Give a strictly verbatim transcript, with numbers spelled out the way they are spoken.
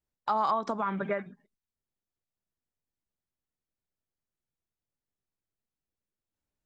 اه اه طبعا بجد.